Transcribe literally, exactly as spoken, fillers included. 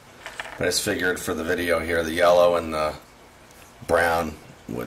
I just figured for the video here, the yellow and the brown would